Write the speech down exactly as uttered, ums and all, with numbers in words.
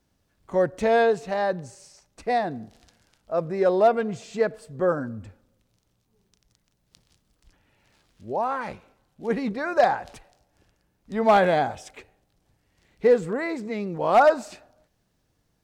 Cortez had ten of the eleven ships burned. Why would he do that? You might ask. His reasoning was,